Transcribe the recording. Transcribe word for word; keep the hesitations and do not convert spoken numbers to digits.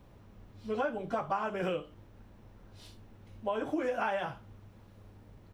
แล้วให้ผมกลับบ้านไปเถอะหมอจะคุยอะไรอ่ะ